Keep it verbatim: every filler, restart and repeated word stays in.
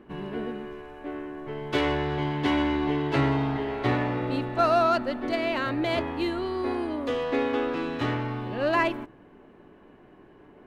Before the day I met you, life